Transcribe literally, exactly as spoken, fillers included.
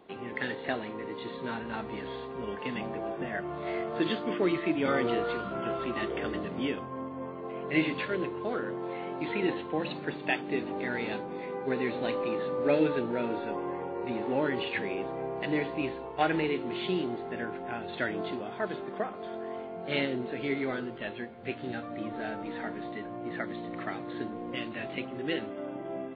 You know, kind of telling that it's just not an obvious little gimmick that was there. So just before you see the oranges, you'll, you'll see that come into view. And as you turn the corner, you see this forced perspective area where there's like these rows and rows of these orange trees, and there's these automated machines that are uh, starting to uh, harvest the crops. And so here you are in the desert, picking up these uh, these harvested these harvested crops and, and uh, taking them in.